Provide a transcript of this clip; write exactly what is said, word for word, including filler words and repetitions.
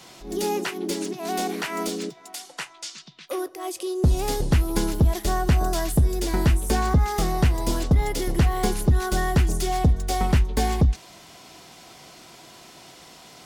Едем без верха, у тачки нету верха, волосы назад. Мой трек играет снова везде.